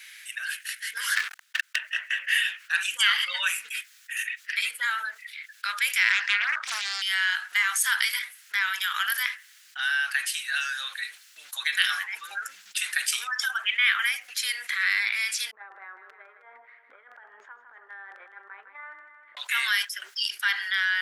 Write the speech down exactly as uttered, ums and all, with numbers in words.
gì nữa. Ăn ít rau thôi. Ít rau thôi. Còn với cả cà rốt thì uh, bào sợi ra, bào nhỏ nó ra. À, thái chỉ ờ rồi cái có cái nạo đấy, chuyên thái chỉ. Đúng rồi, cho vào cái nạo đấy, chuyên thả chuyên bào bào mới lấy ra. Đấy là phần xong phần uh, để làm bánh á. Okay. Xong rồi chuẩn bị phần uh,